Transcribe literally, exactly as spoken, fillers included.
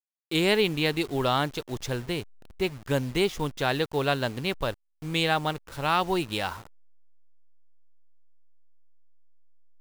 Air India दी उड़ान च उच्छलदे ते गंदे शौचालय कोला लंघने पर मेरा मन खराब होई गेआ हा।